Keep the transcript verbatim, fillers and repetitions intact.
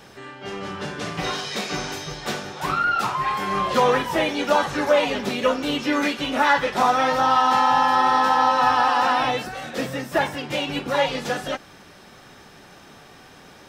You're insane, you lost your way, and we don't need you wreaking havoc on our lives. This incessant game you play is just a